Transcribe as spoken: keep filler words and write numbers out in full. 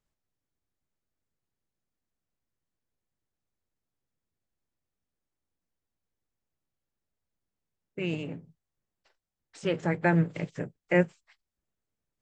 Sí, sí, exactamente. ex- Es